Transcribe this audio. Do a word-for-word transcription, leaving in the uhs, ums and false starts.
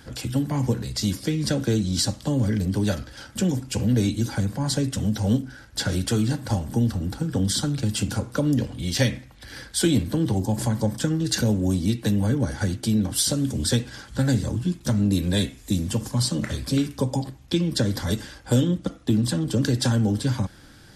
其中包括嚟自非洲嘅二十多位領導人、中國總理亦係巴西總統，齊聚一堂，共同推動新嘅全球金融議程。雖然東道國法國將呢次嘅會議定位為係建立新共識，但係由於近年嚟連續發生危機，各國經濟體響不斷增長嘅債務之下，